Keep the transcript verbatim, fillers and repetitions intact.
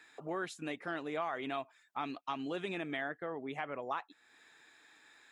worse than they currently are. You know, I'm I'm living in America where we have it a lot